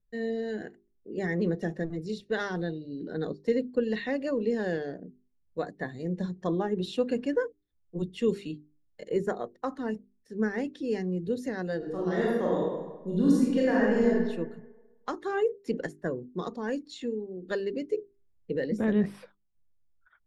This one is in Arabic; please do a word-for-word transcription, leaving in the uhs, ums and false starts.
آه، يعني ما تعتمديش بقى على ال... انا قلت لك كل حاجه وليها وقتها. يعني انت هتطلعي بالشوكه كده وتشوفي اذا قطعت معاكي، يعني دوسي على طلعيها في طبق ودوسي كده عليها بالشوكه. قطعت تبقى استوت، ما قطعتش وغلبتك يبقى لسه يبقى نايم. لسه.